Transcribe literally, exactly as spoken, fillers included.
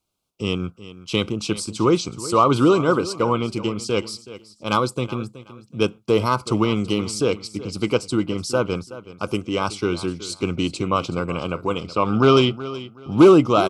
in in championship situations. So I was really nervous going into game six, and I was thinking that they have to win game six, because if it gets to a game seven, I think the Astros are just going to be too much and they're going to end up winning. So I'm really, really glad